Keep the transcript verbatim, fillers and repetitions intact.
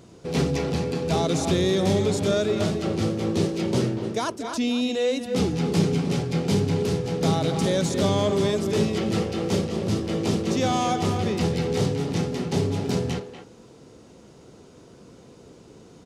Gotta stay home and study. Got the teenage blues. Got a test on Wednesday. Geography.